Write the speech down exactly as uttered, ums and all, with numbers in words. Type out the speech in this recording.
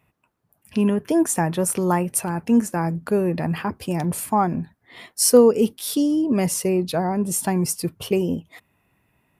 You know, things are just lighter, things that are good and happy and fun. So, a key message around this time is to play.